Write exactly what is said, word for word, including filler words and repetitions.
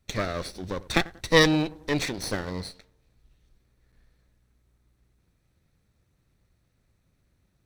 cast the top ten entrance songs